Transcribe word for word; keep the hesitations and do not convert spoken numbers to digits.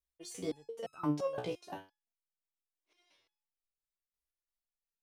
skrivit ett antal artiklar.